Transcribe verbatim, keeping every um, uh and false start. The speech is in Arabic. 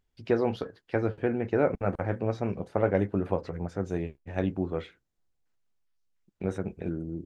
في كذا مس... كذا فيلم كده انا بحب مثلا اتفرج عليه كل فتره، يعني مثلا زي هاري بوتر مثلا.